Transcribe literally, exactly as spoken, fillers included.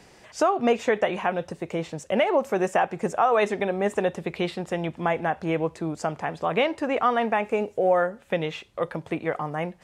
So make sure that you have notifications enabled for this app, because otherwise you're going to miss the notifications and you might not be able to sometimes log into the online banking or finish or complete your online